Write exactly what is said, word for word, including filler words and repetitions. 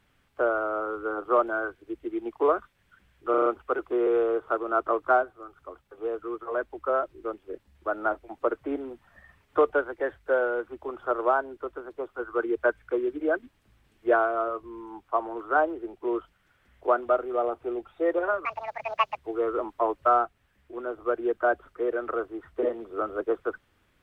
de zones vitivinícoles, doncs perquè s'ha donat el cas doncs, que els pagesos a l'època doncs, bé, van anar compartint totes aquestes i conservant totes aquestes varietats que hi havia. Ja fa molts anys, inclús quan va arribar la filoxera, van tenir l'oportunitat de poder empaltar unes varietats que eren resistents doncs, a aquestes